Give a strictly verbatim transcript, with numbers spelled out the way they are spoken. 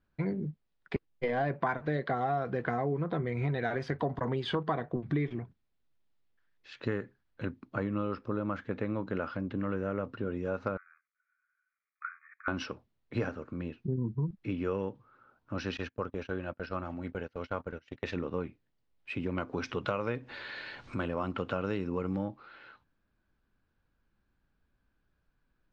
que queda de parte de cada, de cada uno también generar ese compromiso para cumplirlo. Es que el- hay uno de los problemas que tengo que la gente no le da la prioridad al descanso y a dormir. Ujú. Y yo no sé si es porque soy una persona muy perezosa, pero sí que se lo doy. Si yo me acuesto tarde, me levanto tarde y duermo